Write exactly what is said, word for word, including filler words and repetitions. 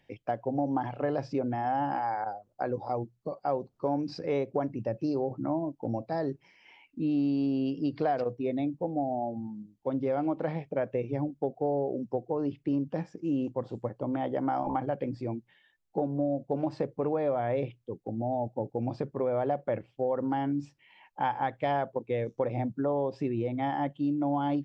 está como más relacionada a, a los out, outcomes eh, cuantitativos, ¿no? Como tal. Y, y claro, tienen como, conllevan otras estrategias un poco, un poco distintas y por supuesto me ha llamado más la atención cómo, cómo se prueba esto, cómo, cómo se prueba la performance a, acá, porque por ejemplo, si bien a, aquí no hay